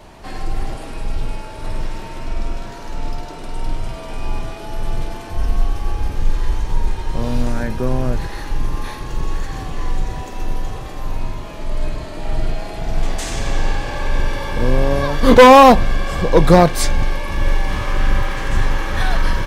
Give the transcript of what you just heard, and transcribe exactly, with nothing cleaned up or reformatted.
Oh my god. Oh, oh, oh Gott.